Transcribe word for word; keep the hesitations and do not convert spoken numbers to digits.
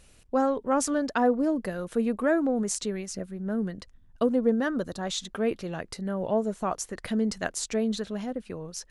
Well, Rosalind, I will go, for you grow more mysterious every moment. Only remember that I should greatly like to know all the thoughts that come into that strange little head of yours.